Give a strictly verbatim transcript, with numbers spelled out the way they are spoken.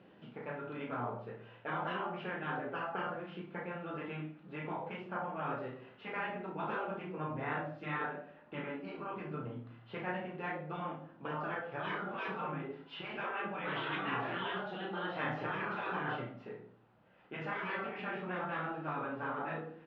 শিক্ষা কেন্দ্র তৈরি করা হচ্ছে। এবং আরো বিষয় না যে প্রাক প্রাথমিক শিক্ষা কেন্দ্র যেটি যে কক্ষে স্থাপন করা হয়েছে সেখানে কিন্তু গতানুগতিক কোনো বেঞ্চ চেয়ার টেবিল এইগুলো কিন্তু নেই। সেখানে কিন্তু একদম বাচ্চারা খেলাধুলা করবে সেই ধরনের পরিবেশে কিন্তু হ্যাঁ খেলাধুলা করে তারা শিখছে। এছাড়া আরেকটি বিষয় শুনে আপনি আনন্দিত হবেন যে আমাদের